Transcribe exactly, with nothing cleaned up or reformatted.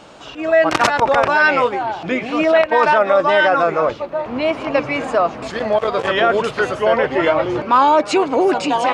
Milena Radovanović. Milena Radovanović. Nisi napisao. Svi moraju da se povučete sa skloniti. Ma hoću Vučića